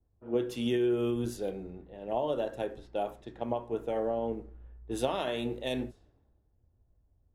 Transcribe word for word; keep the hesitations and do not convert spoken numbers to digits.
what to use and, and all of that type of stuff to come up with our own design. And